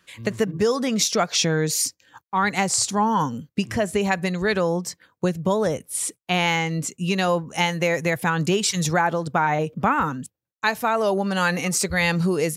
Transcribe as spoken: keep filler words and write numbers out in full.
mm-hmm. that the building structures aren't as strong because they have been riddled with bullets and, you know, and their, their foundations rattled by bombs. I follow a woman on Instagram who is